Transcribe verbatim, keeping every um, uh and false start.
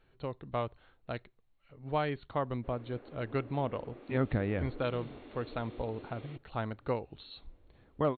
talk about like why is carbon budget a good model? Okay, yeah. Instead of, for example, having climate goals. Well,